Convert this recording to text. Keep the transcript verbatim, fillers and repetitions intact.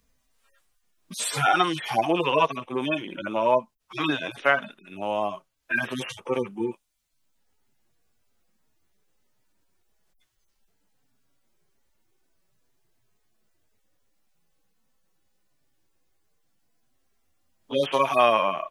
بس انا مش هقول غلط على كولوماني، لان هو عمل اللي فعلا ان هو انا في نص الكوره الجول. هو صراحه